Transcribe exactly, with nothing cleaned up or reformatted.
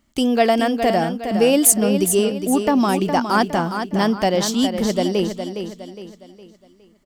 ತಿಂಗಳ ನಂತರ ವೇಲ್ಸ್‌ನೊಂದಿಗೆ ಊಟ ಮಾಡಿದ ಆತ ನಂತರ ಶೀಘ್ರದಲ್ಲೇ